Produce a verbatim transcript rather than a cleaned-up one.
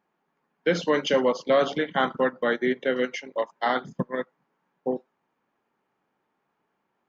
This venture was largely hampered by the intervention of Alfred Hope.